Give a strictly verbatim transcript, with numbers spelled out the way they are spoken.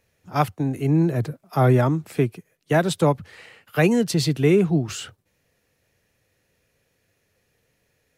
Aftenen inden at Ariam fik hjertestop, ringede til sit lægehus.